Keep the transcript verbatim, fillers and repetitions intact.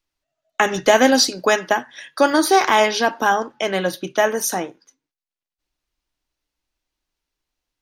A mitad de los cincuenta, conoce a Ezra Pound en el hospital de St.